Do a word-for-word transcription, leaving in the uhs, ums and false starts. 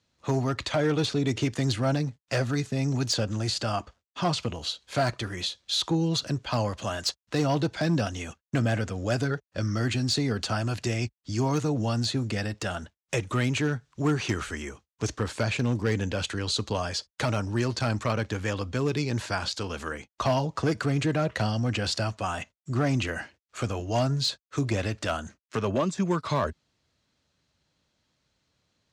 who work tirelessly to keep things running, everything would suddenly stop. Hospitals, factories, schools, and power plants, they all depend on you. No matter the weather, emergency, or time of day, you're the ones who get it done. At Grainger, we're here for you with professional-grade industrial supplies. Count on real-time product availability and fast delivery. Call, click Grainger dot com, or just stop by. Grainger, for the ones who get it done. For the ones who work hard.